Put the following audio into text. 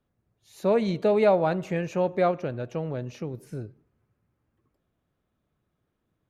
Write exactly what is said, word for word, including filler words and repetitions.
所以都要完全说标准的中文数字。